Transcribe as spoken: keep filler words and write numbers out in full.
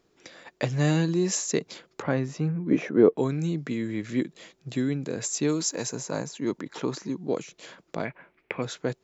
analysts said pricing which will only be reviewed during the sales exercise will be closely watched by prospective